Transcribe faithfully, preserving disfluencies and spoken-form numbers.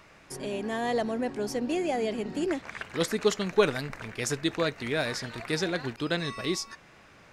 Eh, nada del amor me produce envidia de Argentina. Los ticos concuerdan en que este tipo de actividades enriquece la cultura en el país.